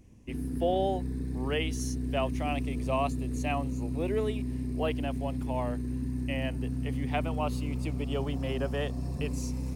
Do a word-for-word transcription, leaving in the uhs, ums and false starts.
A full race Valvetronic exhaust. It sounds literally like an F one car, and if you haven't watched the YouTube video we made of it, it's